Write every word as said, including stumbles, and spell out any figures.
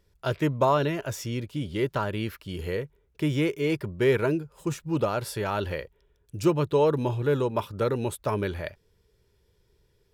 اطباء نے اسیر کی یہ تعریف کی ہے کہ یہ ایک بے رنگ خوشبودار سیال ہے جو بطور مُحْلِلُ و مَخدَر مستعمل ہے۔